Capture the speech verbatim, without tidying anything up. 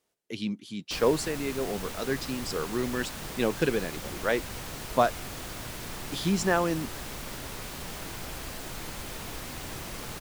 he he chose San Diego over other teams. There are rumors, you know, it could have been anybody, right? But he's now in